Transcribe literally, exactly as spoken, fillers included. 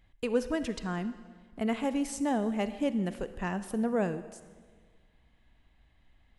It was winter time, and a heavy snow had hidden the footpaths and the roads.